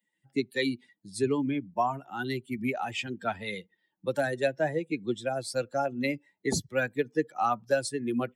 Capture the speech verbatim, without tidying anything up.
के कई जिलों में बाढ़ आने की भी आशंका है। बताया जाता है कि गुजरात सरकार ने इस प्राकृतिक आपदा से निमट